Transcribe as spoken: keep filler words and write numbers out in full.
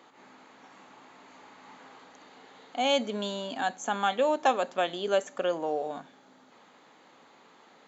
adme от самолетов отвалилось крыло